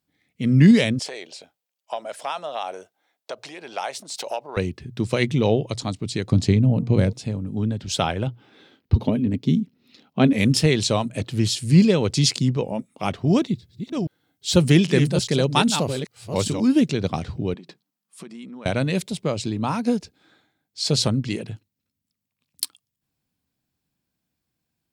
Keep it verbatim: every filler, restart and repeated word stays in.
en ny antagelse om, at fremadrettet, der bliver det license to operate. Du får ikke lov at transportere container rundt på verdenshavene, uden at du sejler på grøn energi. Og en antagelse om, at hvis vi laver de skibe om ret hurtigt, så vil dem, der skal lave brændstof, også udvikle det ret hurtigt. Fordi nu er der en efterspørgsel i markedet, så sådan bliver det.